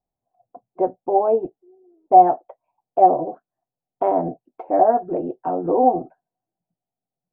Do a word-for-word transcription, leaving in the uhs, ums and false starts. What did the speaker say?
The boy felt ill and terribly alone.